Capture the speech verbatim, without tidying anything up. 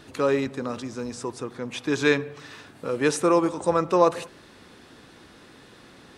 Ty nařízení jsou celkem čtyři. Věc, kterou bych okomentovat chtěl.